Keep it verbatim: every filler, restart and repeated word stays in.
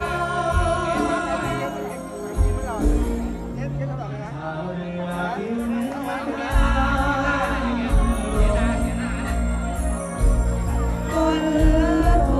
คน